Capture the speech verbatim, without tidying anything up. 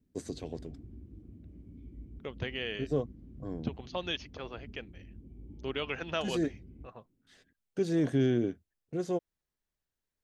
없었어 적어도. 그럼 되게 그래서 어 조금 선을 지켜서 했겠네. 노력을 했나 그지 보네. 어. 그지 그 그래서